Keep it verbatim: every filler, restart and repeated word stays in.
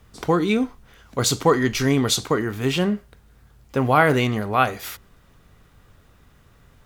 support you or support your dream or support your vision, then why are they in your life?